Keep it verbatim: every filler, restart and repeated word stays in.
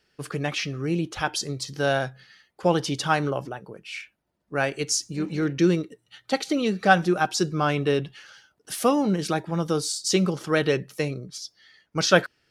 of connection really taps into the quality time love language, right? It's you, you're doing texting. You can kind of do absent-minded. The phone is like one of those single-threaded things, much like